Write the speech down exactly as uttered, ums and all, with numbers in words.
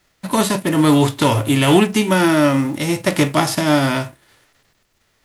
cosas, pero me gustó. Y la última es esta que pasa